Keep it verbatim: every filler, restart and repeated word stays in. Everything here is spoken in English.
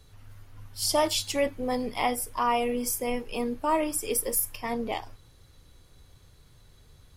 Such treatment as I received in Paris is a scandal.